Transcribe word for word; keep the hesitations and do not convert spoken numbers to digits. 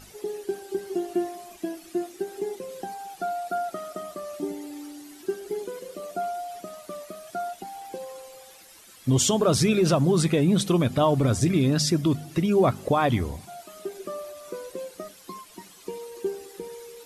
No Som Brasilis, a música é instrumental brasiliense do Trio Aquário.